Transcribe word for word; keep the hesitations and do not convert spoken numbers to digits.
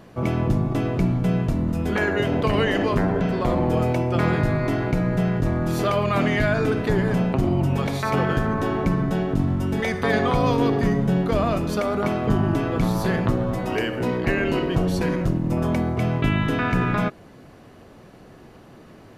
Levyn toivon lauantain, saunan jälkeen kuulla sain. Miten ootinkaan saada kuulla sen levyn Elviksen.